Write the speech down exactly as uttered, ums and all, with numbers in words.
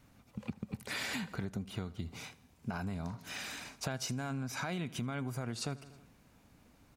그랬던 기억이 나네요. 자, 지난 사 일 기말고사를 시작